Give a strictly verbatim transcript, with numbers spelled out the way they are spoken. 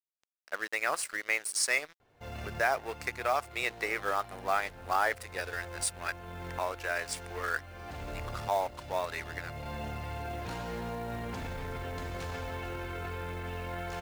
Everything else remains the same. With that, we'll kick it off. Me and Dave are on the line live together in this one. Apologize for the call quality. We're going to